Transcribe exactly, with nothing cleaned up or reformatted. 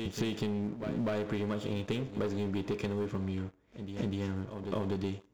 so you can buy pretty much anything but it's going to be taken away from you at the end of the day.